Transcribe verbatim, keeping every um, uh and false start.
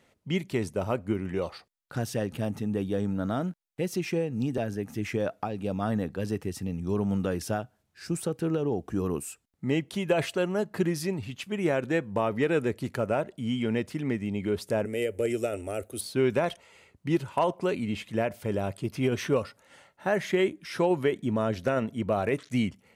bir kez daha görülüyor. Kassel kentinde yayımlanan Hessische Niedersächsische Allgemeine gazetesinin yorumunda ise şu satırları okuyoruz. Mevkidaşlarına krizin hiçbir yerde Bavyera'daki kadar iyi yönetilmediğini göstermeye bayılan Markus Söder, bir halkla ilişkiler felaketi yaşıyor. Her şey şov ve imajdan ibaret değil.